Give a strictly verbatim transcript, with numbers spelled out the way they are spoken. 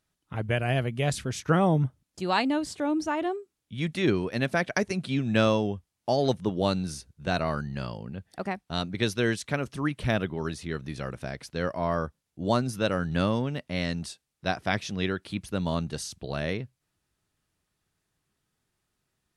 I bet I have a guess for Strom. Do I know Strom's item? You do. And in fact, I think you know all of the ones that are known. Okay. Um, because there's kind of three categories here of these artifacts. There are ones that are known, and that faction leader keeps them on display.